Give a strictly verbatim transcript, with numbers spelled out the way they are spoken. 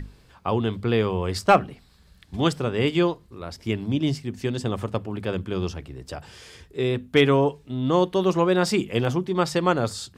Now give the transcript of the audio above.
a un empleo estable. Muestra de ello las cien mil inscripciones en la oferta pública de empleo de Osakidetza. Eh, pero no todos lo ven así. En las últimas semanas